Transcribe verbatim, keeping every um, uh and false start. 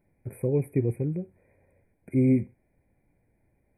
Souls tipo Zelda. Y